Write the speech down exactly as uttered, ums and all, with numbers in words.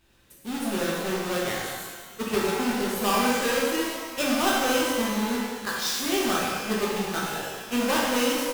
In what ways can you actually learn the booking process? In what ways